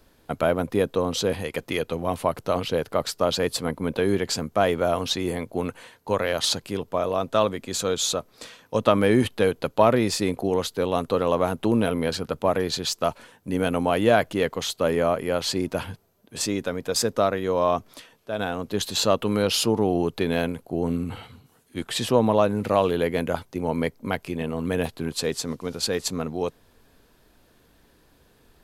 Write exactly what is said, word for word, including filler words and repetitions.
Päivän tieto on se, eikä tieto vaan fakta on se, että kaksisataaseitsemänkymmentäyhdeksän päivää on siihen, kun Koreassa kilpaillaan talvikisoissa. Otamme yhteyttä Pariisiin, kuulostellaan todella vähän tunnelmia sieltä Pariisista, nimenomaan jääkiekosta ja, ja siitä, siitä, mitä se tarjoaa. Tänään on tietysti saatu myös suru-uutinen, kun yksi suomalainen rallilegenda Timo Mäkinen on menehtynyt seitsemänkymmentäseitsemän vuotta.